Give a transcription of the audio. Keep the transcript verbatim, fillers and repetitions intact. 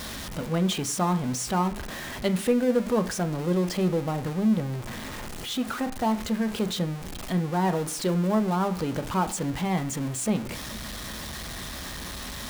But when she saw him stop and finger the books on the little table by the window, she crept back to her kitchen and rattled still more loudly the pots and pans in the sink.